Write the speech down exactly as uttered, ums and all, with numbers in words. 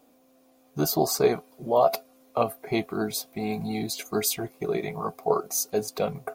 This will save lot of papers being used for circulating reports, as done